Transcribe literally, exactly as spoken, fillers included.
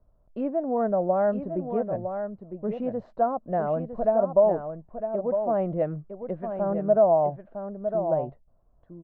Even were an alarm to be given, were she to stop now and put out a boat, it would find him, if it found him at all, too late.